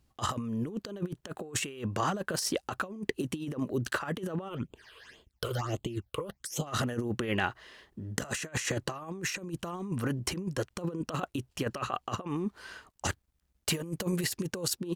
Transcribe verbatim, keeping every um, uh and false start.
अहं नूतनवित्तकोषे बालकस्य अकौण्ट् इतीदम् उद्घाटितवान्, तदा ते प्रोत्साहनरूपेण दशशतांशमितां वृद्धिं दत्तवन्तः इत्यतः अहम् अत्यन्तं विस्मितोऽस्मि।